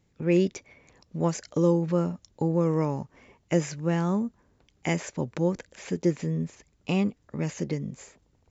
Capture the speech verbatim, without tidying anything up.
rate was lower overall as well as for both citizens and residents